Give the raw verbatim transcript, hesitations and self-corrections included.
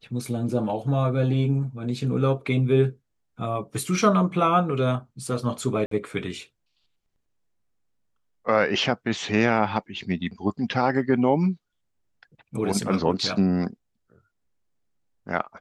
Ich muss langsam auch mal überlegen, wann ich in Urlaub gehen will. Äh, bist du schon am Plan oder ist das noch zu weit weg für dich? Äh, ich habe bisher, habe ich mir die Brückentage genommen Oh, das ist und immer gut, ja. ansonsten, ja,